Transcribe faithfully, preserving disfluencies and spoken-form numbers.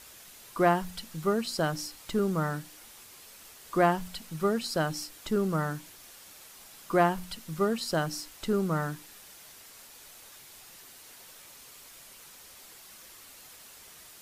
graft versus tumor, graft versus tumor, graft versus tumor.